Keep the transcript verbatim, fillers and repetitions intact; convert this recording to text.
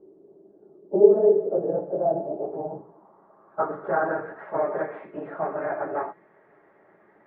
Óráid a restaurant i bó, agus dealamh fádrach í chomara a lá.